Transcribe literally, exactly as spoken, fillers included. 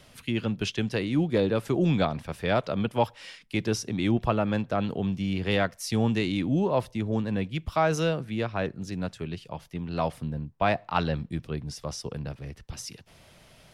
Frieren bestimmter E U-Gelder für Ungarn verfährt. Am Mittwoch geht es im E U-Parlament dann um die Reaktion der E U auf die hohen Energiepreise. Wir halten Sie natürlich auf dem Laufenden, bei allem übrigens, was so in der Welt passiert.